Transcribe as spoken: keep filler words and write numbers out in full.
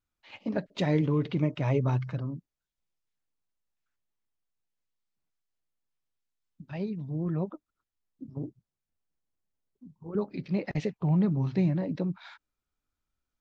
In fact childhood की मैं क्या ही बात करूं. भाई वो लोग, वो, वो लोग इतने ऐसे टोन में बोलते हैं ना एकदम.